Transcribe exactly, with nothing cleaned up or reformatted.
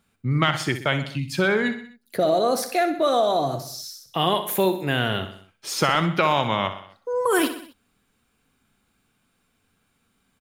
Massive thank you to Carlos Campos, Art Faulkner, Sam Dharma, Mike